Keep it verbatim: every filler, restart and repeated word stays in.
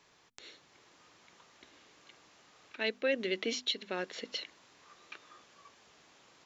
ipad две тысячи двадцать